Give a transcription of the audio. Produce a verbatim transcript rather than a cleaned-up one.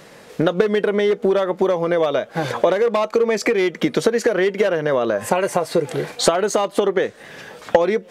नब्बे मीटर में ये पूरा का पूरा होने वाला है। हाँ। और अगर बात करूं मैं इसके रेट की, तो सर इसका रेट क्या रहने वाला है? साढ़े सात सौ रुपये। साढ़े सात सौ रुपये। और ये